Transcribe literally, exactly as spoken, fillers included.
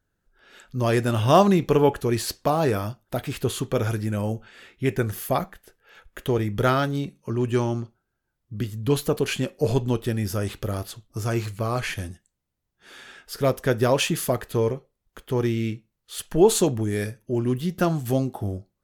No a jeden hlavný prvok, ktorý spája takýchto superhrdinov, je ten fakt, ktorý bráni ľuďom byť dostatočne ohodnotení za ich prácu, za ich vášeň. Skrátka ďalší faktor, ktorý spôsobuje u ľudí tam vonku